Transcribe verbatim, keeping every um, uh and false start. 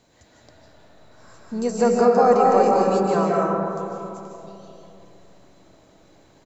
Не заговаривай у меня.